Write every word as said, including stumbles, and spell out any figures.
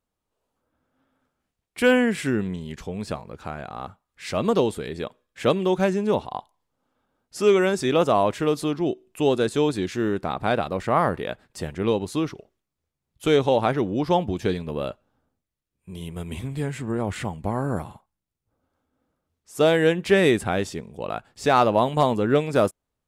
真是米虫想得开啊，什么都随性，什么都开心就好。四个人洗了澡，吃了自助，坐在休息室打牌打到十二点，简直乐不思蜀。最后还是无双不确定地问：你们明天是不是要上班啊？三人这才醒过来，吓得王胖子扔下